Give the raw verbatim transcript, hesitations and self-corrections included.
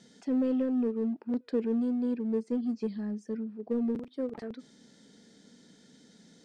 Watermelon ni urubuto runini rumeze nk'igihaza, ruvugwa mu buryo butandukanye.